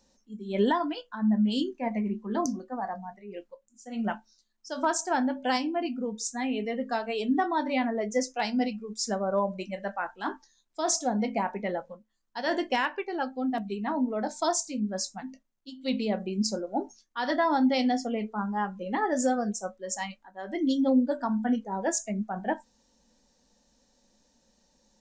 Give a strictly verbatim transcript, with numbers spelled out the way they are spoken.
இது எல்லாமே அந்த மெயின் கேட்டகரிக்குள்ள உங்களுக்கு வர மாதிரி இருக்கும். சரிங்களா? ஸோ ஃபர்ஸ்ட் வந்து பிரைமரி குரூப்ஸ்னா எது எதுக்காக எந்த மாதிரியான லெட்ஜர்ஸ் பிரைமரி குரூப்ஸ்ல வரும் அப்படிங்கிறத பார்க்கலாம். ஃபர்ஸ்ட் வந்து கேபிட்டல் அக்கௌண்ட். அதாவது கேபிட்டல் அக்கௌண்ட் அப்படின்னா உங்களோட ஃபர்ஸ்ட் இன்வெஸ்ட்மெண்ட் ஈக்விட்டி அப்படின்னு சொல்லுவோம். அதுதான் வந்து என்ன சொல்லியிருப்பாங்க அப்படின்னா ரிசர்வ் அண்ட் சர்ப்ளஸ். அதாவது நீங்க உங்க கம்பெனிக்காக ஸ்பெண்ட் பண்ற